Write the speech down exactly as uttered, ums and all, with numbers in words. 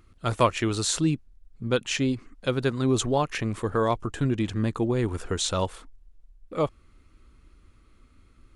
I thought she was asleep, but she evidently was watching for her opportunity to make away with herself. Oh.